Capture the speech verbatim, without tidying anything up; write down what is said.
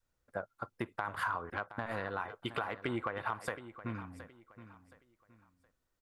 แต่ติดตามข่าวอยู่ครับน่าจะหลายอีกหลายปีกว่าจะทำเสร็จอืม